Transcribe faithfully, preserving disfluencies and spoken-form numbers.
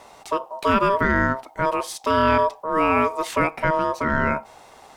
to get involved, understand why the shortcomings are,